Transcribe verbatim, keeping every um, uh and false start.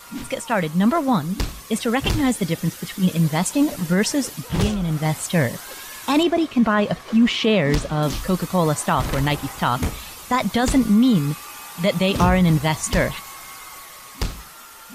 Let's get started. Number one is to recognize the difference between investing versus being an investor. Anybody can buy a few shares of Coca-Cola stock or Nike stock. That doesn't mean that they are an investor.